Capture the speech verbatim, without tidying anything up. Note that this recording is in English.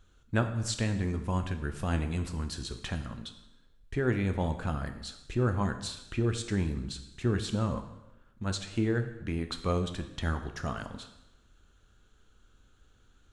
Notwithstanding the vaunted refining influences of towns, purity of all kinds, pure hearts, pure streams, pure snow, must here be exposed to terrible trials.